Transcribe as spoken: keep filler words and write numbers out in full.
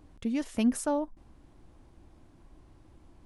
Do you think so?